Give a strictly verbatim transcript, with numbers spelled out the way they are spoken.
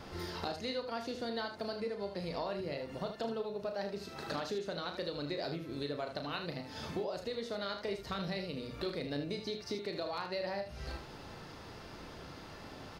असली जो काशी विश्वनाथ का मंदिर है वो कहीं और ही है। बहुत कम लोगों को पता है कि काशी विश्वनाथ का जो मंदिर अभी वर्तमान में है वो असली विश्वनाथ का स्थान है ही नहीं, क्योंकि नंदी चीख चीख के गवाह दे रहा है